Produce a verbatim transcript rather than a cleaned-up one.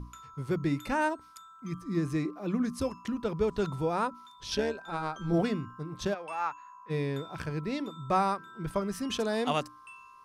ובעיקר זה עלול ליצור תלות הרבה יותר גבוהה של המורים, אנשי ההוראה החרדים, במפרנסים שלהם. אבל